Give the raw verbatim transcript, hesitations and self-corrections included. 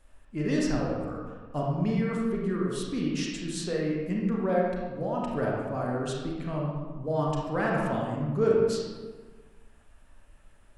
It is, however, a mere figure of speech to say indirect want gratifiers become want gratifying goods.